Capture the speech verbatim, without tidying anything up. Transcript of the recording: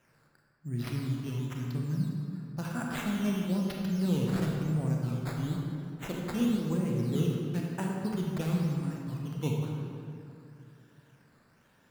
resumed the old gentleman. Perhaps I may want to know something more about you, so take away this and I will put it down in my pocket book.